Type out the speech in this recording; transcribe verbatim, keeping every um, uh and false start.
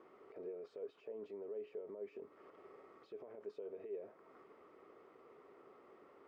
can do this. So it's changing the ratio of motion. So if I have this over here,